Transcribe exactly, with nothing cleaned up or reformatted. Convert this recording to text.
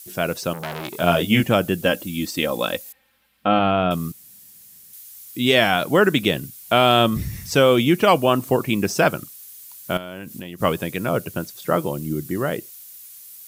out of somebody. Uh, Utah did that to U C L A. Um, yeah, where to begin? Um, so Utah won fourteen to seven. Uh, now you're probably thinking, no, defensive struggle, and you would be right.